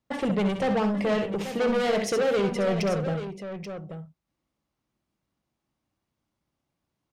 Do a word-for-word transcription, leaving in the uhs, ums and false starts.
fil-bini ta' bunker u f'linear accelerator ġodda.